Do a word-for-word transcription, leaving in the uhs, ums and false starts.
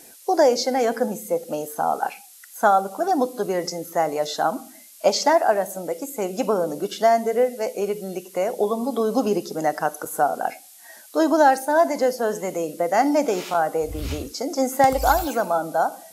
Bu da eşine yakın hissetmeyi sağlar. Sağlıklı ve mutlu bir cinsel yaşam, eşler arasındaki sevgi bağını güçlendirir ve evlilikte olumlu duygu birikimine katkı sağlar. Duygular sadece sözle değil, bedenle de ifade edildiği için cinsellik aynı zamanda